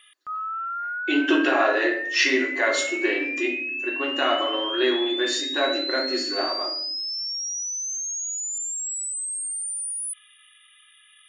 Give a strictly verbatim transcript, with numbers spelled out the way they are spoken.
In totale circa studenti frequentavano le università di Bratislava.